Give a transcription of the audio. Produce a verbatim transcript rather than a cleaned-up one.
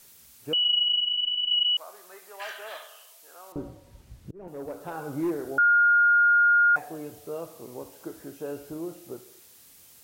Probably maybe like us, you know. We don't know what time of year it will exactly and stuff, and what Scripture says to us, but